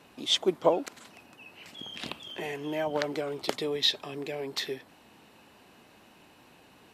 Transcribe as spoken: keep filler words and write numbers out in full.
squid pole. And now what I'm going to do is I'm going to